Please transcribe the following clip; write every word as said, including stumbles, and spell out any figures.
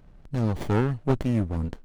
Now, sir, what do you want?